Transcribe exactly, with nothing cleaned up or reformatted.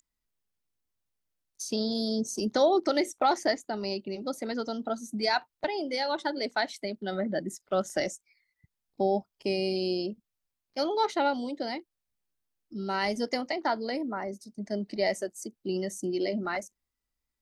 Sim, sim. Tô, tô nesse processo também, é que nem você, mas eu tô no processo de aprender a gostar de ler. Faz tempo, na verdade, esse processo. Porque eu não gostava muito, né? Mas eu tenho tentado ler mais. Tô tentando criar essa disciplina, assim, de ler mais.